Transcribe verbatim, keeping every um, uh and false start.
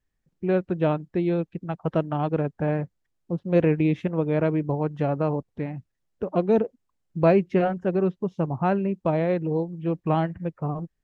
Nuclear तो जानते ही हो कितना खतरनाक रहता है। उसमें रेडिएशन वगैरह भी बहुत ज़्यादा होते हैं। तो अगर बाई चांस अगर उसको संभाल नहीं पाया है लोग जो प्लांट में काम